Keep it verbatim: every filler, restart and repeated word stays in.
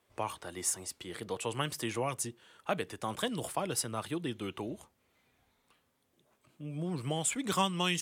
peur d'aller s'inspirer d'autres choses. Même si tes joueurs disent « Ah, ben, t'es en train de nous refaire le scénario des deux tours. » Je m'en suis grandement